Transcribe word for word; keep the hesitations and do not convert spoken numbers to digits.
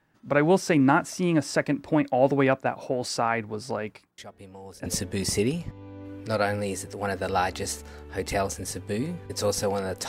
But I will say, not seeing a second point all the way up that whole side was like... shopping malls in Cebu City. Not only is it one of the largest hotels in Cebu, it's also one of the